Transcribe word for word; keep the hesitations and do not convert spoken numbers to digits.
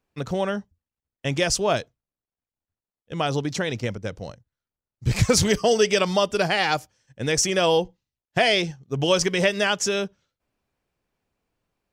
the corner. And guess what? It might as well be training camp at that point because we only get a month and a half. And next thing you know, hey, the boys going to be heading out to